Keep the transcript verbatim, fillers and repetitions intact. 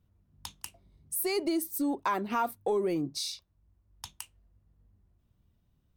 See dis two and half orange.